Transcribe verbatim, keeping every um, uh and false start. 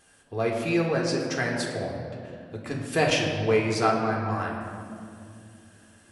Well, I feel as if transformed. A confession weighs on my mind.